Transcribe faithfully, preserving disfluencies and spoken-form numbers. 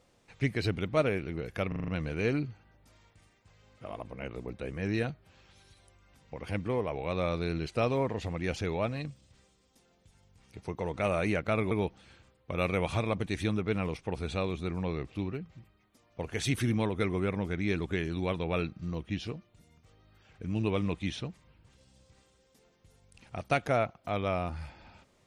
En fin, que se prepare Carmen Medel, la van a poner de vuelta y media. Por ejemplo, la abogada del Estado, Rosa María Seoane, que fue colocada ahí a cargo para rebajar la petición de pena a los procesados del uno de octubre, porque sí firmó lo que el gobierno quería y lo que Eduardo Val no quiso. El mundo Val no quiso. Ataca a la